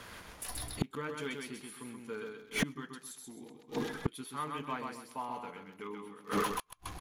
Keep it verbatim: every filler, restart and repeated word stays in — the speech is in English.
He graduated from the Hubert School, which was founded by his father in Dover.